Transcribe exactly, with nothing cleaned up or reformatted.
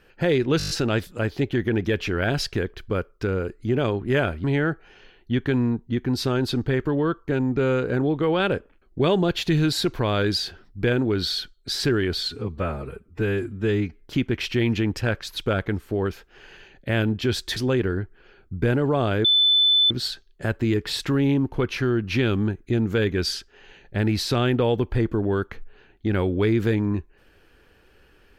hey, listen, I I think you're going to get your ass kicked, but, uh, you know, yeah, I'm here. You can you can sign some paperwork and uh, and we'll go at it. Well, much to his surprise, Ben was serious about it. They, they keep exchanging texts back and forth. And just later, Ben arrives at the Extreme Couture Gym in Vegas, and he signed all the paperwork, you know, waving